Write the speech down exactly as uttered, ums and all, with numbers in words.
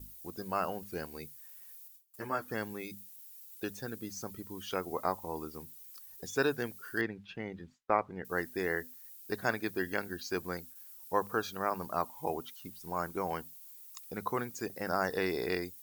within my own family. In my family, there tend to be some people who struggle with alcoholism. Instead of them creating change and stopping it right there, they kind of give their younger sibling or a person around them alcohol, which keeps the line going. And according to N I A A,